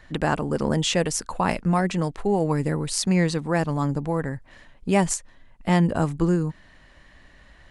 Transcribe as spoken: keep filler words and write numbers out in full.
about a little and showed us a quiet marginal pool where there were smears of red along the border. Yes, and of blue.